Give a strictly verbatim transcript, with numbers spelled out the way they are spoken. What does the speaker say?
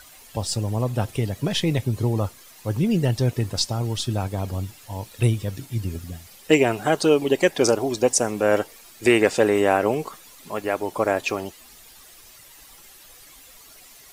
Passzolom a labdát, kérlek, mesélj nekünk róla, hogy mi minden történt a Star Wars világában a régebbi időkben. Igen, hát ugye kétezer-húsz december vége felé járunk, nagyjából karácsony